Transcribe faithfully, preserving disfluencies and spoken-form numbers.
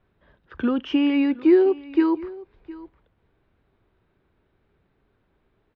включи ютуб туб